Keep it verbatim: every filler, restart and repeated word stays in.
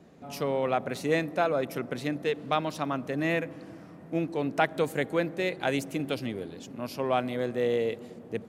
Ha dicho la presidenta, lo ha dicho el presidente, vamos a mantener un contacto frecuente a distintos niveles, no solo a nivel de, de